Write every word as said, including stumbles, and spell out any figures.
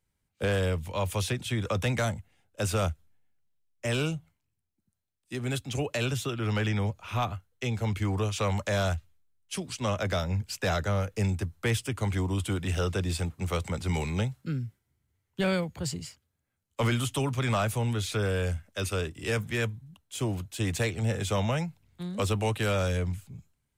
øh, og for sindssygt. Og dengang, altså, alle, jeg vil næsten tro, alle, der sidder lidt med lige nu, har en computer, som er tusinder af gange stærkere end det bedste computerudstyr, de havde, da de sendte den første mand til månen, ikke? Mm. Jo, jo, præcis. Og vil du stole på din iPhone, hvis... Øh, altså, jeg, jeg tog til Italien her i sommer, ikke? Mm. Og så brugte jeg... Øh,